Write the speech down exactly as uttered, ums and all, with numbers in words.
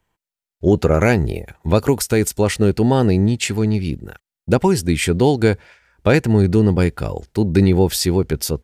Утро раннее, вокруг стоит сплошной туман и ничего не видно. До поезда еще долго, поэтому иду на Байкал. Тут до него всего пятьсот